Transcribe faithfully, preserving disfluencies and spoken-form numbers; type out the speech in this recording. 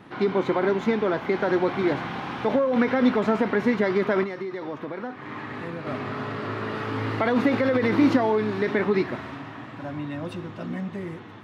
El tiempo se va reduciendo, las fiestas de Huaquillas. Los juegos mecánicos hacen presencia en esta avenida diez de agosto, ¿verdad? Es verdad. ¿Para usted qué le beneficia o le perjudica? Para mi negocio totalmente